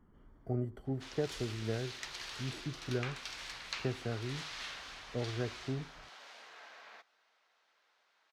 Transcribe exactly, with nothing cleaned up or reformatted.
On y trouve quatre villages: Issy-Poulain, Cassary, Orjacourt,